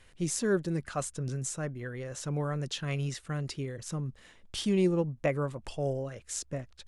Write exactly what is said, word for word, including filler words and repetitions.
He served in the customs in Siberia, somewhere on the Chinese frontier, some puny little beggar of a Pole, I expect.